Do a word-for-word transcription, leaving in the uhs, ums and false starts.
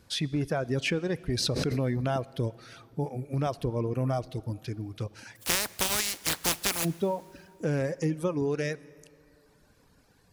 possibilità di accedere a questo ha per noi un alto, un alto valore, un alto contenuto, che è poi il contenuto eh, e il valore